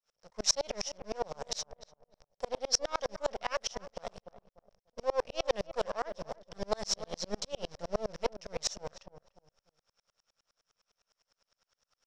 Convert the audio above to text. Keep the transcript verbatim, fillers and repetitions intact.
The Crusader should realize that it is not a good action play, nor even a good argument, unless it is indeed the lone victory sort.